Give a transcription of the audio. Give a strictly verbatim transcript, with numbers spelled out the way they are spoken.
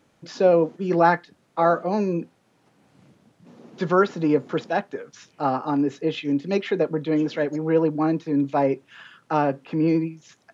So we lacked our own diversity of perspectives uh, on this issue. And to make sure that we're doing this right, we really wanted to invite uh, communities